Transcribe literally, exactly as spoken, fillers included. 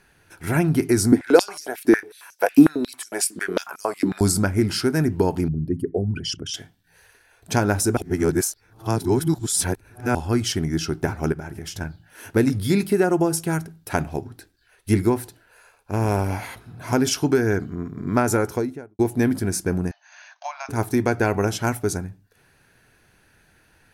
رنگ اضمحلال گرفته و این میتونست به معنای مزمحل شدن باقی مونده که عمرش باشه. چند لحظه بعد به یادش قدر دوست صداهایی شنیده شد در حال برگشتن، ولی گیل که در رو باز کرد تنها بود. گیل گفت حالش خوبه، معذرت خواهی کرد، گفت نمیتونست بمونه، قول داد هفته بعد دربارش حرف بزنه.